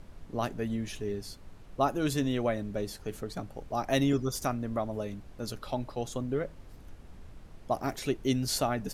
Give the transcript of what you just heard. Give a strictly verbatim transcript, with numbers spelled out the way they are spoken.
like there usually is. Like there was in the away end, basically, for example. Like any other stand in Bramall Lane, there's a concourse under it. Like actually inside the